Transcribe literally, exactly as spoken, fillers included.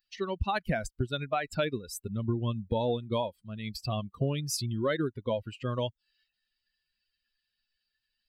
Journal podcast presented by Titleist, the number one ball in golf. My name's Tom Coyne, senior writer at the Golfers Journal.